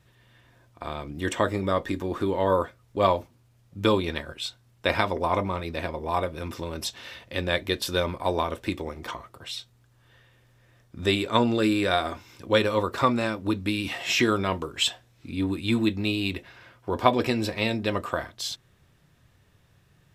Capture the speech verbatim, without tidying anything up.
Um, you're talking about people who are, well, billionaires. They have a lot of money, they have a lot of influence, and that gets them a lot of people in Congress. The only uh, way to overcome that would be sheer numbers. You, you would need Republicans and Democrats